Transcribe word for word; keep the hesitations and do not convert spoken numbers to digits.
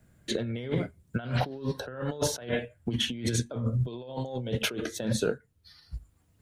a new non-cooled thermal sight which uses a bolometric sensor.